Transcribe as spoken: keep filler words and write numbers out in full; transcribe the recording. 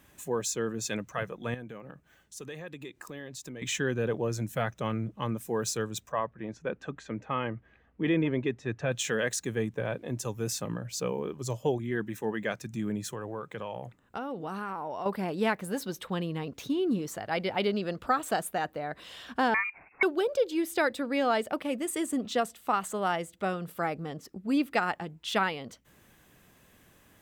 Forest Service and a private landowner. So they had to get clearance to make sure that it was in fact on, on the Forest Service property. And so that took some time. We didn't even get to touch or excavate that until this summer. So it was a whole year before we got to do any sort of work at all. Oh, wow. Okay. Yeah, because this was twenty nineteen, you said. I, di- I didn't even process that there. Uh, when did you start to realize, okay, this isn't just fossilized bone fragments. We've got a giant